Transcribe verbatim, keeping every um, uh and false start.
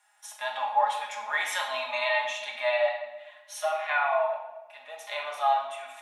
Spindle Horse, which recently managed to get, somehow convinced Amazon to